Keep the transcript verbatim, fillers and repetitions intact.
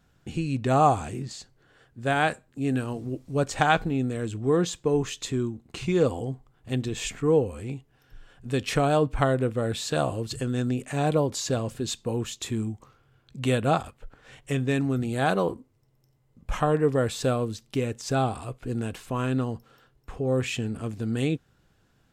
he dies, that, you know, w- what's happening there is we're supposed to kill and destroy the child part of ourselves, and then the adult self is supposed to get up. And then when the adult part of ourselves gets up in that final portion of the matrix,